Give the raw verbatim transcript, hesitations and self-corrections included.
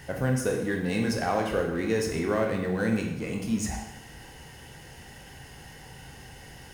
reference that your name is Alex Rodriguez, A-Rod, and you're wearing a Yankees hat.